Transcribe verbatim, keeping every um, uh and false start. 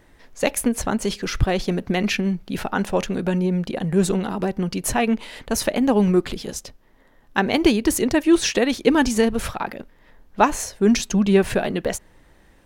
sechsundzwanzig Gespräche mit Menschen, die Verantwortung übernehmen, die an Lösungen arbeiten und die zeigen, dass Veränderung möglich ist. Am Ende jedes Interviews stelle ich immer dieselbe Frage. Was wünschst du dir für eine bessere